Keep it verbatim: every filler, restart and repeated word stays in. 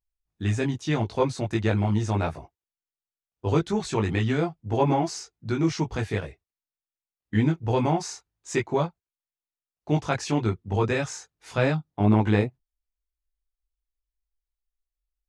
Les amitiés entre hommes sont également mises en avant. Retour sur les meilleures bromances de nos shows préférés. Une bromance, c'est quoi? Contraction de brothers, frères, en anglais.